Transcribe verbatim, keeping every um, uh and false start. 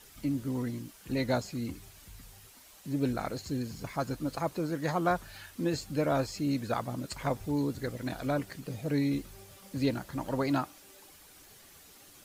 Enduring Legacy ዝብል አርእስቲ ዝሓዘት መጽሓፍ ተዘርጊሓላ ምስ ደራሲ ብዛዕባ መጽሓፉ ዝገበርና ዕላል ክንድሕሪ ዜና ክነቅርቦ ኢና